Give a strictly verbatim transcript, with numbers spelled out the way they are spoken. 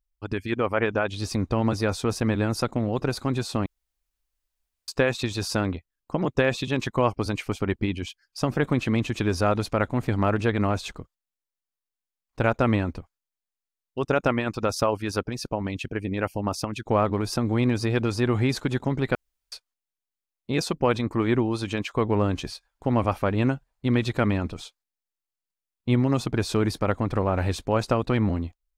devido à variedade de sintomas e à sua semelhança com outras condições. Os testes de sangue, como o teste de anticorpos antifosfolipídios, são frequentemente utilizados para confirmar o diagnóstico. Tratamento. O tratamento da S A L visa principalmente prevenir a formação de coágulos sanguíneos e reduzir o risco de complicações. Isso pode incluir o uso de anticoagulantes, como a varfarina, e medicamentos. Imunossupressores para controlar a resposta autoimune.